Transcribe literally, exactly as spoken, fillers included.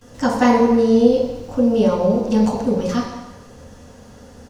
กับแฟนคนนี้คุณเหมียวยังคบอยู่ไหมคะ